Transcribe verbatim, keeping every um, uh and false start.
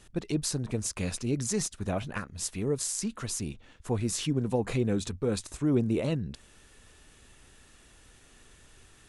But Ibsen can scarcely exist without an atmosphere of secrecy for his human volcanoes to burst through in the end.